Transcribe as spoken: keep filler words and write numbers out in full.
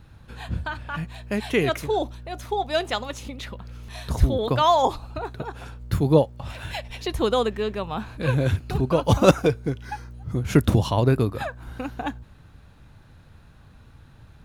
哎，这个兔那个兔不用讲那么清楚，土狗，土狗是土豆的哥哥吗？土狗是土豪的哥哥。